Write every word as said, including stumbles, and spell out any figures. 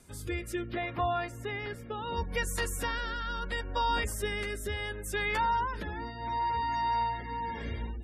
Speak two K Voices, focus the sound and voices into your head.